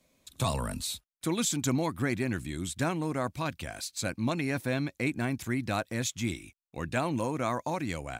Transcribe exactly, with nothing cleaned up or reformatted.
Tolerance. To listen to more great interviews, download our podcasts at money f m eight nine three dot s g or download our audio app.